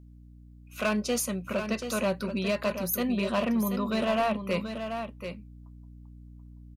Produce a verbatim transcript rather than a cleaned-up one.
Frantsesen protektoratu bilakatu zen Bigarren Mundu Gerrara arte.